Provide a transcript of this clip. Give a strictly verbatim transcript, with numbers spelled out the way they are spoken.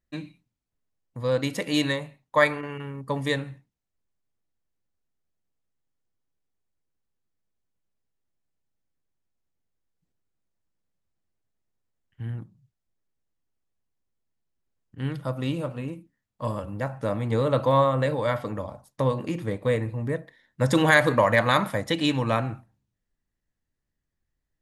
Vừa đi check in này quanh công viên. Ừ. Ừ, hợp lý hợp lý. Ờ, nhắc giờ mới nhớ là có lễ hội Hoa Phượng Đỏ, tôi cũng ít về quê nên không biết. Nói chung Hoa Phượng Đỏ đẹp lắm, phải check in một lần.